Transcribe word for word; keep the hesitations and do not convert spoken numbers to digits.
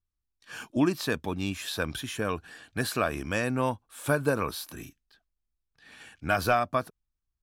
Ulice, po níž jsem přišel, nesla jméno Federal Street. Na západ